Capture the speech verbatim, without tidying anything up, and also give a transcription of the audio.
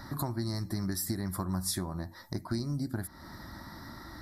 È conveniente investire in formazione e quindi preferisco